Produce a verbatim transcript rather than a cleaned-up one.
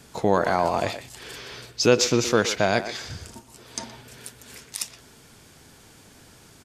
core ally. So that's for the first pack.